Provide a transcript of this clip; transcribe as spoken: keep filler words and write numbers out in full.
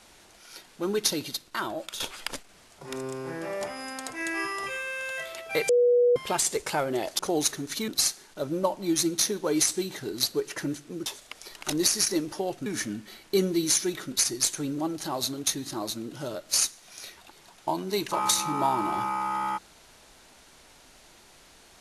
When we take it out, it's a plastic clarinet, cause confusion of not using two-way speakers, which conf and this is the important fusion in these frequencies between one thousand and two thousand hertz. On the Vox Humana,